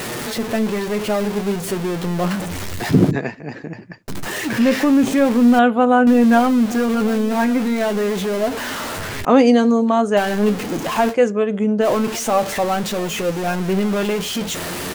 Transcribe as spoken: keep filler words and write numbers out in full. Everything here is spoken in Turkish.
Gerçekten gerizekalı gibi hissediyordum bazen. Ne konuşuyor bunlar falan diye, ne anlatıyorlar, hangi dünyada yaşıyorlar. Ama inanılmaz yani, hani herkes böyle günde on iki saat falan çalışıyordu yani, benim böyle hiç